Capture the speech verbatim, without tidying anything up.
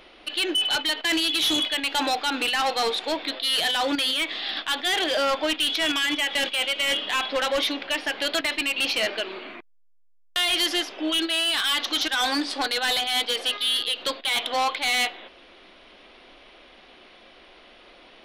लेकिन अब लगता नहीं है कि शूट करने का मौका मिला होगा उसको, क्योंकि अलाउ नहीं है। अगर आ, कोई टीचर मान जाते हैं और कह देते हैं आप थोड़ा बहुत शूट कर सकते हो तो डेफिनेटली शेयर करूँगी। जैसे स्कूल में आज कुछ राउंड्स होने वाले हैं, जैसे कि एक तो कैटवॉक है,